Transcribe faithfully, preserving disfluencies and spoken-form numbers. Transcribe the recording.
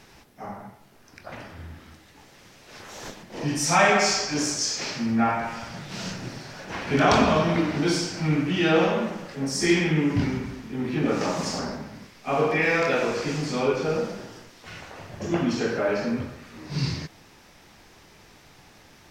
Ja. Die Zeit ist knapp. Genau genommen müssten wir in zehn Minuten im Kindergarten sein. Aber der, der dorthin sollte, tut nicht dergleichen.